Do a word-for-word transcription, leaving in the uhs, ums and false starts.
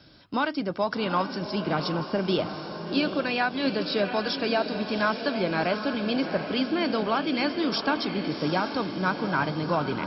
morati da pokrije novcem svih građana Srbije. Iako najavljuju da će podrška JAT-u biti nastavljena, resorni ministar priznaje da u vladi ne znaju šta će biti sa JAT-om nakon naredne godine.